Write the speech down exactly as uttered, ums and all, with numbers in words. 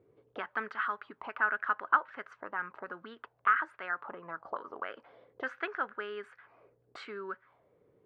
Get them to help you pick out a couple outfits for them for the week as they are putting their clothes away. Just think of ways to